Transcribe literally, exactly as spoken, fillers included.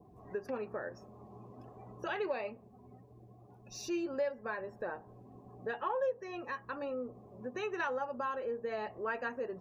the twenty-first. So anyway, she lives by this stuff. The only thing, I, I mean, the thing that I love about it is that, like I said,